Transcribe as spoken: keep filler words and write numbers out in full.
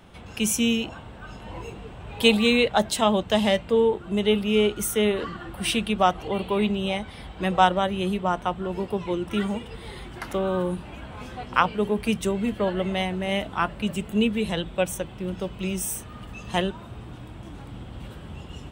किसी के लिए अच्छा होता है तो मेरे लिए इससे खुशी की बात और कोई नहीं है। मैं बार बार यही बात आप लोगों को बोलती हूँ। तो आप लोगों की जो भी प्रॉब्लम है, मैं आपकी जितनी भी हेल्प कर सकती हूँ तो प्लीज़ हेल्प